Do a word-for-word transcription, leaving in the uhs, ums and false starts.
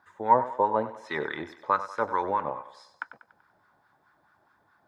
Four full-length series plus several one-offs.